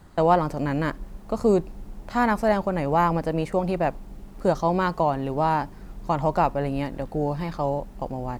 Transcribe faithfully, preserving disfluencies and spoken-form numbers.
แต่ว่าหลังจากนั้นน่ะก็คือถ้านักแสดงคนไหนว่างมันจะมีช่วงที่แบบเผื่อเขามาก่อนหรือว่าก่อนเขากลับอะไรเงี้ยเดี๋ยวกูให้เขาออกมาวัด